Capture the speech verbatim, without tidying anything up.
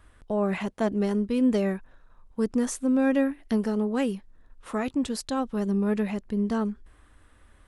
Or had that man been there, witnessed the murder, and gone away, frightened to stop where the murder had been done?